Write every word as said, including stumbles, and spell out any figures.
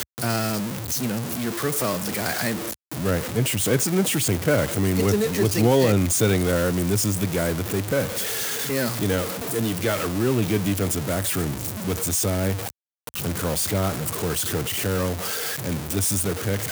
um, you know, your profile of the guy. I, right. Interesting. It's an interesting pick. I mean, with, with Woolen pick. sitting there, I mean, this is the guy that they picked. Yeah. You know, and you've got a really good defensive backs room with Desai and Carl Scott and, of course, Coach Carroll. And this is their pick.